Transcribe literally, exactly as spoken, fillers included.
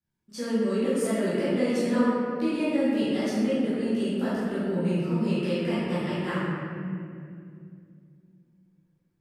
Chơi mới được ra đời cách đây chưa lâu, tuy nhiên đơn vị đã chứng minh được uy tín và thực lực của mình không hề kém cạnh ngành anh nào.